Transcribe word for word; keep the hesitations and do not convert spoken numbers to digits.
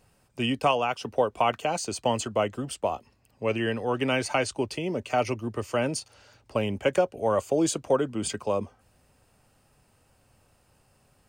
The Utah Lax Report podcast is sponsored by GroupSpot. Whether you're an organized high school team, a casual group of friends playing pickup, or a fully supported booster club,